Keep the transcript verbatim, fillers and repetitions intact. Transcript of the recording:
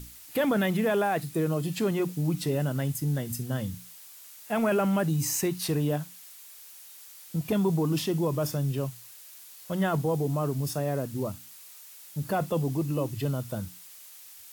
Kemgbe Nigeria laghachitere n'ọchịchị onye kwuo uche ya na nineteen ninety-nine, enweela mmadụ ise chịrị ya. Nke mbụ bụ Olusegun Obasanjo, onye abụọ bụ Umaru Musa Yar'Adua, nke atọ bụ Goodluck Jonathan.